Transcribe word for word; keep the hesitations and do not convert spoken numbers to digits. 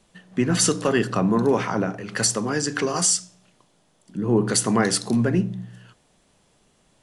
بنفس الطريقة بنروح على الكستمايز كلاس اللي هو كستمايز كومباني،